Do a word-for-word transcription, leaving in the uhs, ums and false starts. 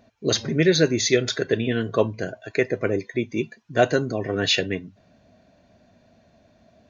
Les primeres edicions que tenien en compte aquest aparell crític daten del Renaixement.